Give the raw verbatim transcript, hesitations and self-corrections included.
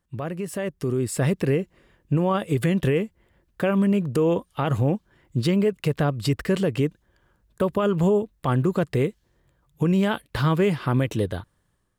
ᱵᱟᱨᱜᱮᱥᱟᱭ ᱛᱩᱨᱩᱭ ᱥᱟᱹᱦᱤᱛ ᱨᱮ ᱱᱚᱣᱟ ᱤᱵᱷᱮᱱᱴ ᱨᱮ ᱠᱨᱟᱢᱱᱤᱠ ᱫᱚ ᱟᱨᱦᱚᱸ ᱡᱮᱜᱮᱫ ᱠᱷᱮᱛᱟᱵ ᱡᱤᱛᱠᱟᱹᱨ ᱞᱟᱹᱜᱤᱫ ᱴᱳᱯᱟᱞᱵᱷᱳ ᱯᱟᱹᱰᱩ ᱠᱟᱛᱮ ᱩᱱᱤᱭᱟᱜ ᱴᱷᱟᱣᱮ ᱦᱟᱢᱮᱴ ᱞᱮᱫᱟ ᱾